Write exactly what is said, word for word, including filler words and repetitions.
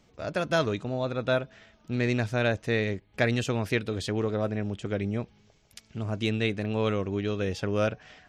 ha tratado y cómo va a tratar Medina Zara este cariñoso concierto, que seguro que va a tener mucho cariño, nos atiende, y tengo el orgullo de saludar